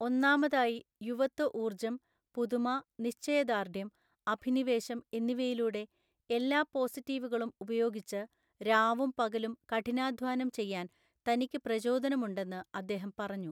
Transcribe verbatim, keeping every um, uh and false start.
ഒന്നാമതായി, യുവത്വ ഊർജ്ജം, പുതുമ, നിശ്ചയദാർഢ്യം, അഭിനിവേശം എന്നിവയിലൂടെ എല്ലാ പോസിറ്റീവുകളും ഉപയോഗിച്ച് രാവും പകലും കഠിനാധ്വാനം ചെയ്യാൻ തനിക്ക് പ്രചോദനമുണ്ടെന്ന് അദ്ദേഹം പറഞ്ഞു.